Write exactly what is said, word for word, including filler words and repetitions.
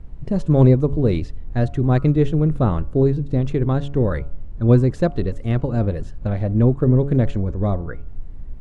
Testimony of the police as to my condition when found fully substantiated my story and was accepted as ample evidence that I had no criminal connection with the robbery.